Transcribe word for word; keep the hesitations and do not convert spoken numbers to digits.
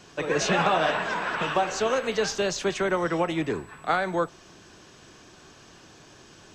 like this, you know. But so let me just uh, switch right over to what do you do? I'm working.